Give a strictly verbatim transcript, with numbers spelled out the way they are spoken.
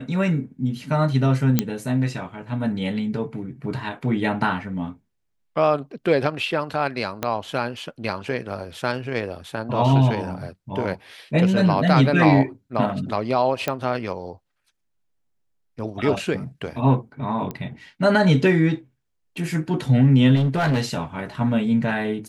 因为你你刚刚提到说你的三个小孩，他们年龄都不不太不一样大，是吗？呃，对，他们相差两到三岁，两岁的、三岁的、三到四岁的，哦哎，对，哦，哎，就是老那那你大跟老对于老嗯老幺相差有有五六岁，对。哦哦，OK，那那你对于就是不同年龄段的小孩，他们应该